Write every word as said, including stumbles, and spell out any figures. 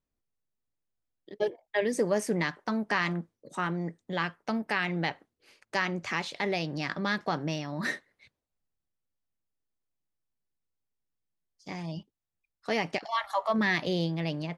เราเรารู้สึกว่าสุนัขต้องการความรักต้องการแบบการทัชอะไรอย่างเงี้ยมากกว่าแมวใช่เขาอยากจะอ้อนเขาก็มาเองอะไรเงี้ย